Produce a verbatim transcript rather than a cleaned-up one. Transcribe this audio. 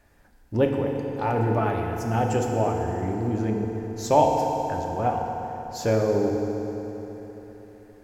liquid out of your body. And it's not just water, you're losing salt as well. So